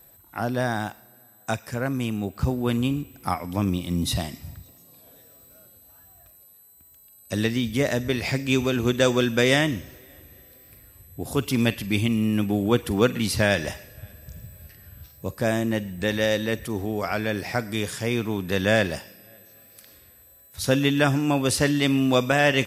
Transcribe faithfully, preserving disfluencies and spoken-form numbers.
على أكرم مكون أعظم إنسان الذي جاء بالحق والهدى والبيان، وختمت به النبوة والرسالة، وكانت دلالته على الحق خير دلالة. فصل اللهم وسلم وبارك